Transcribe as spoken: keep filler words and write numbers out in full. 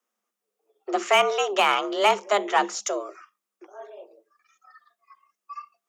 The friendly gang left the drugstore.